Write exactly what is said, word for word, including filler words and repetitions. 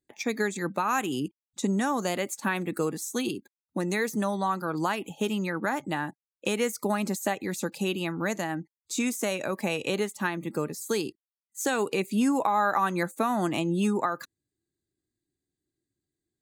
triggers your body to know that it's time to go to sleep. When there's no longer light hitting your retina, it is going to set your circadian rhythm to say, okay, it is time to go to sleep. So if you are on your phone and you are